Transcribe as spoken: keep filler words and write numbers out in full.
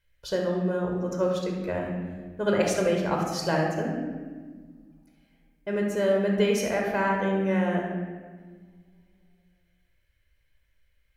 En om, uh, om dat hoofdstuk uh, nog een extra beetje af te sluiten. En met, uh, met deze ervaring uh,